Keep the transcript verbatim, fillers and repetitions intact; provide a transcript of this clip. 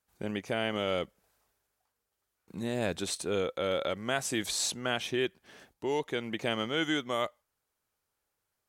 then became a yeah, just a, a, a massive smash hit book, and became a movie with my